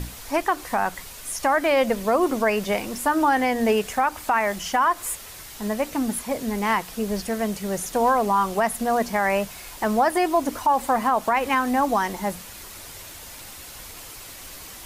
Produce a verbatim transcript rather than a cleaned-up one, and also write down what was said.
pickup truck started road raging. Someone in the truck fired shots, and the victim was hit in the neck. He was driven to a store along West Military and was able to call for help. Right now, no one has